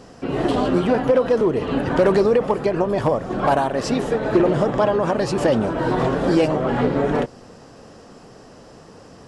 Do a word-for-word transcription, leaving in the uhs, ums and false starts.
Y yo espero que dure, espero que dure porque es lo mejor para Arrecife y lo mejor para los arrecifeños. Y en